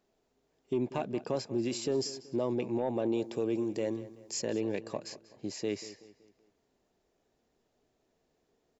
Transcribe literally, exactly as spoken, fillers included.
In part because musicians now make more money touring than selling records, he says.